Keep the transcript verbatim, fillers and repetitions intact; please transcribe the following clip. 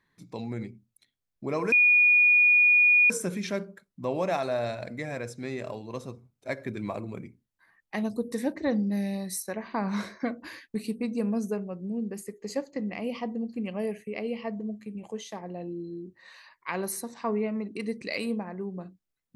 تطمني. ولو لسه في شك دوري على جهة رسمية أو دراسة تأكد المعلومة دي. أنا كنت فاكرة إن الصراحة ويكيبيديا مصدر مضمون، بس اكتشفت إن أي حد ممكن يغير فيه، أي حد ممكن يخش على ال... على الصفحة ويعمل إيديت لأي معلومة.